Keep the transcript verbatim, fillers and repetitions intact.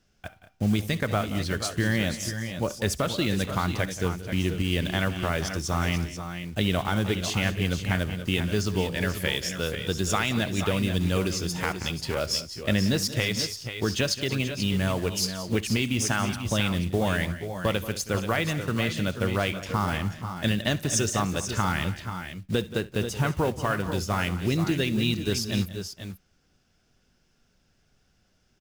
when we think about user experience, well, especially in the context of B two B and enterprise design, you know, I'm a big champion of kind of the invisible interface, the, the design that we don't even notice is happening to us. And in this case, we're just getting an email which, which maybe sounds plain and boring, but if it's the right information at the right time, and an emphasis on the time, the, the, the temporal part of design, when do they need this in